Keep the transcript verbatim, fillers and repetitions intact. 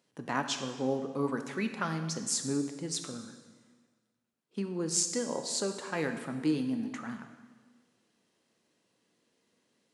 The bachelor rolled over three times and smoothed his fur. He was still so tired from being in the trap.